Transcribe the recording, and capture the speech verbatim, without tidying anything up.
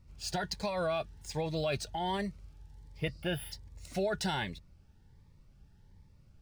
Start the car up, throw the lights on, hit this four times.